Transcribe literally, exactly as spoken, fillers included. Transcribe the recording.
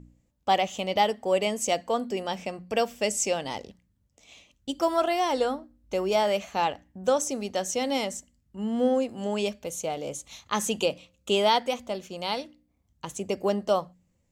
para generar coherencia con tu imagen profesional. Y como regalo, te voy a dejar dos invitaciones muy, muy especiales. Así que quédate hasta el final, así te cuento